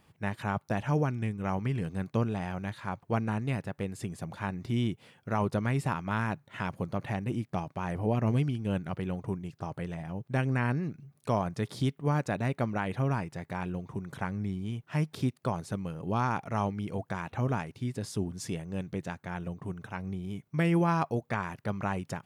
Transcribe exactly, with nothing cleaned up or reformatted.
นะครับแต่ถ้าวันหนึ่งเราไม่เหลือเงินต้นแล้วนะครับวันนั้นเนี่ยจะเป็นสิ่งสำคัญที่เราจะไม่สามารถหาผลตอบแทนได้อีกต่อไปเพราะว่าเราไม่มีเงินเอาไปลงทุนอีกต่อไปแล้วดังนั้นก่อนจะคิดว่าจะได้กำไรเท่าไหร่จากการลงทุนครั้งนี้ให้คิดก่อนเสมอว่าเรามีโอกาสเท่าไหร่ที่จะสูญเสียเงินไปจากการลงทุนครั้งนี้ไม่ว่าโอกาสกำไรจะ